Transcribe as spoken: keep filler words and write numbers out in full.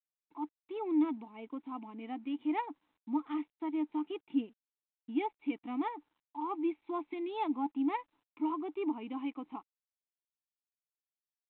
कति उन्नत भएको छ भनेर देखेर म आश्चर्यचकित थिएँ। यस क्षेत्रमा अविश्वसनीय गतिमा प्रगति भइरहेको छ।